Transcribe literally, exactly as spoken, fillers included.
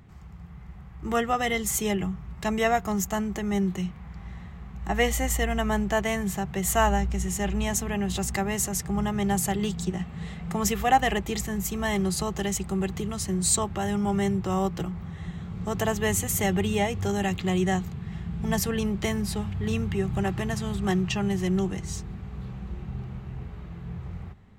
Vuelvo a ver el cielo, cambiaba constantemente. A veces era una manta densa, pesada, que se cernía sobre nuestras cabezas como una amenaza líquida, como si fuera a derretirse encima de nosotros y convertirnos en sopa de un momento a otro. Otras veces se abría y todo era claridad, un azul intenso, limpio, con apenas unos manchones de nubes.